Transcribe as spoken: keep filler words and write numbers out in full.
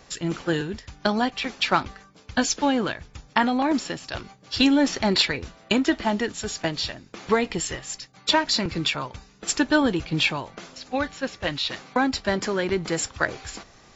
include electric trunk, a spoiler, an alarm system, keyless entry, independent suspension, brake assist, traction control, stability control, sport suspension, front ventilated disc brakes,